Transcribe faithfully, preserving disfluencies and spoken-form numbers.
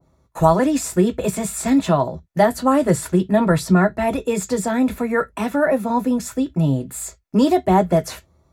Quality sleep is essential. That's why the Sleep Number Smart Bed is designed for your ever-evolving sleep needs. Need a bed that's